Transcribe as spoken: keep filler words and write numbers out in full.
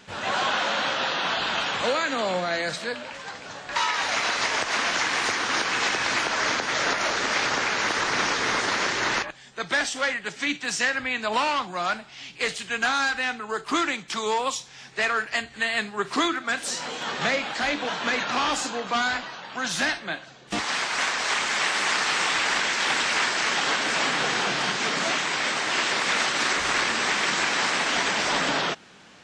Oh, I know who I asked it. The best way to defeat this enemy in the long run is to deny them the recruiting tools that are and, and recruitments made capable, made possible by resentment.